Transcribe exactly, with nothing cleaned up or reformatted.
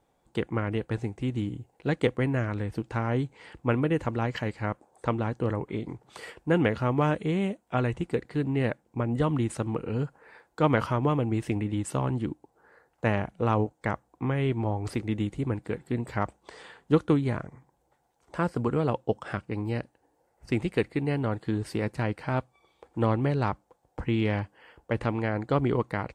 เก็บมาเนี่ยเป็นสิ่งที่ดีและเก็บไว้นานเลยสุดท้ายมันไม่ได้ทำร้ายใครครับทำร้ายตัวเราเองนั่นหมายความว่าเอ๊ะอะไรที่เกิดขึ้นเนี่ยมันย่อมดีเสมอก็หมายความว่ามันมีสิ่งดีๆซ่อนอยู่แต่เรากลับไม่มองสิ่งดีๆที่มันเกิดขึ้นครับยกตัวอย่างถ้าสมมติว่าเราอกหักอย่างเงี้ยสิ่งที่เกิดขึ้นแน่นอนคือเสียใจครับนอนไม่หลับเพลียไปทำงานก็มีโอกาส